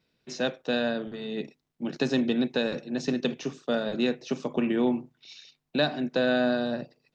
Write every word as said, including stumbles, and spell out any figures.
ثابته، ب- ملتزم بان انت الناس اللي انت بتشوفها ديت تشوفها كل يوم. لا انت